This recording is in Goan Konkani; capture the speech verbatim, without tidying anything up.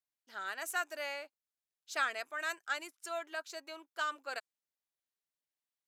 ल्हान आसात रे? शाणेपणान आनी चड लक्ष दिवन काम करात.